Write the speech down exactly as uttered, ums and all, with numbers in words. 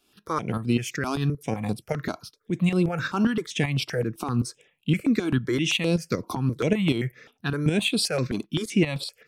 partner of the Australian Finance Podcast. With nearly one hundred exchange-traded funds, you can go to betashares dot com dot a u and immerse yourself in E T Fs,